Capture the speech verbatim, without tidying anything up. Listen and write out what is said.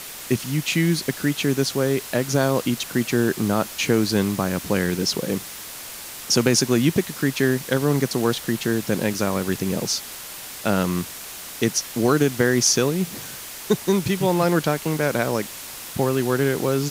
If you choose a creature this way, exile each creature not chosen by a player this way. So basically, you pick a creature, everyone gets a worse creature, then exile everything else. Um, it's worded very silly. And people online were talking about how like poorly worded it was.